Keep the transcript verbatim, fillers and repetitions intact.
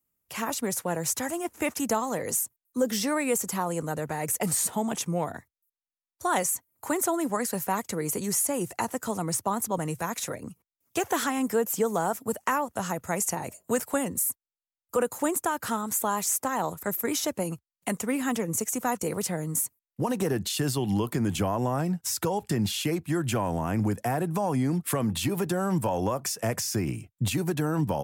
Cashmere sweater starting at fifty dollars. Luxurious Italian leather bags, and so much more. Plus, Quince only works with factories that use safe, ethical, and responsible manufacturing. Get the high-end goods you'll love without the high price tag with Quince. Go to quince.com slash style for free shipping and three sixty-five day returns. Want to get a chiseled look in the jawline? Sculpt and shape your jawline with added volume from Juvederm Volux X C. Juvederm Volux.